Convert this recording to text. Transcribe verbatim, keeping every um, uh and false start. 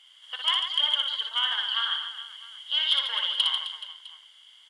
The flight's scheduled to depart on time. Here's your boarding pass.